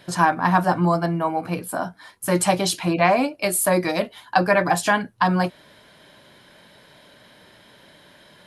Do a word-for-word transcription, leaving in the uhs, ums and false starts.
time. I have that more than normal pizza. So Tekish Pide is so good. I've got a restaurant. I'm like